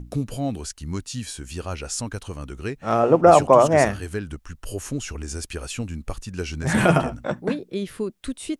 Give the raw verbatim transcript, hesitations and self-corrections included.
comprendre ce qui motive ce virage à cent quatre-vingts degrés, à, lúc đó et surtout ce que ça révèle de plus profond sur les aspirations d'une partie de la jeunesse américaine. Oui, et il faut tout de suite